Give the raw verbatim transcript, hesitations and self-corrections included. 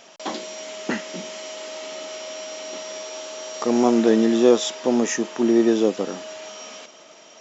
Команда нельзя с помощью пульверизатора.